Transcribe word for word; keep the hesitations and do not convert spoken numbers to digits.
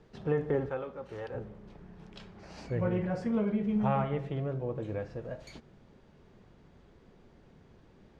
Split tell fellow का pair है, बड़ी एग्रेसिव लग रही है फीमेल। हाँ ये फीमेल बहुत एग्रेसिव है।